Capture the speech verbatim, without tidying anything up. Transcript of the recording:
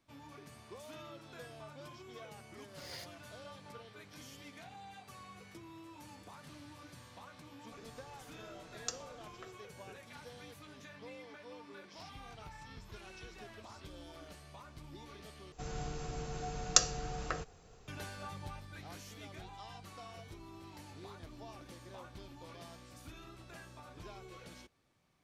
Gol berspiato Sucritan erau aceste partide două goluri și un asist în aceste plus din minutul Ajuta lui Aftal vine foarte greu cântărat